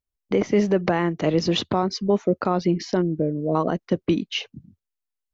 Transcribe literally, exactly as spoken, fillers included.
This is the band that is responsible for causing sunburn while at the beach.